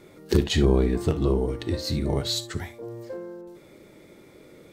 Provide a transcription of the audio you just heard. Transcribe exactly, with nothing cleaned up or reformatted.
The joy of the Lord is your strength.